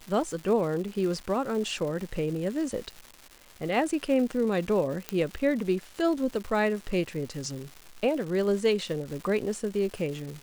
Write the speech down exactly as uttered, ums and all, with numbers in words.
Thus adorned, he was brought on shore to pay me a visit, and as he came through my door, he appeared to be filled with the pride of patriotism and a realization of the greatness of the occasion.